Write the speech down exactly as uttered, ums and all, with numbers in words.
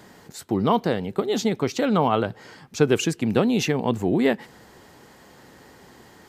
wspólnotę, niekoniecznie kościelną, ale przede wszystkim do niej się odwołuje.